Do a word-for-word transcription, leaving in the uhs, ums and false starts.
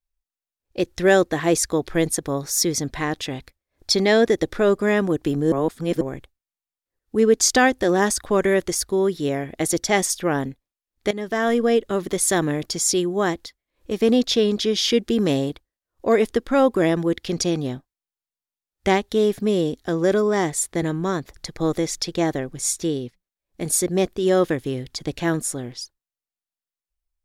It thrilled the high school principal, Susan Patrick, to know that the program would be moving forward. We would start the last quarter of the school year as a test run, then evaluate over the summer to see what, if any changes should be made, or if the program would continue. That gave me a little less than a month to pull this together with Steve and submit the overview to the counselors.